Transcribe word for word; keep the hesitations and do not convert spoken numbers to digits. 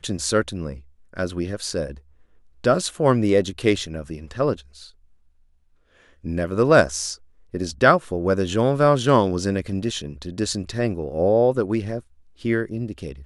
certainly, as we have said, does form the education of the intelligence. Nevertheless, it is doubtful whether Jean Valjean was in a condition to disentangle all that we have here indicated.